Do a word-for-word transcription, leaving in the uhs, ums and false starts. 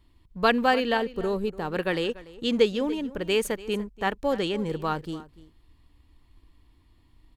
பன்வாரிலால் புரோஹித் அவர்களே இந்த யூனியன் பிரதேசத்தின் தற்போதைய நிர்வாகி.